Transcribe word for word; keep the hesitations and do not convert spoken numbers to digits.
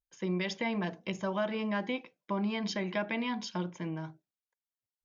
zein beste hainbat ezaugarriengatik ponien sailkapenean sartzen da.